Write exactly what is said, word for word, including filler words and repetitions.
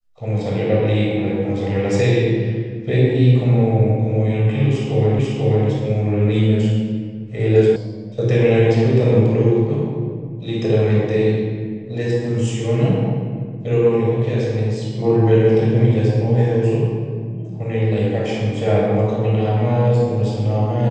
cómo salió la película, cómo salió la serie, pe- y como, como vieron que los jóvenes, como los niños, eh, les, o sea, terminan explotando un producto, literalmente les funciona, pero lo único que hacen es volverlo, entre comillas, novedoso con el live action. O sea, no cambia nada más, no muestra nada más.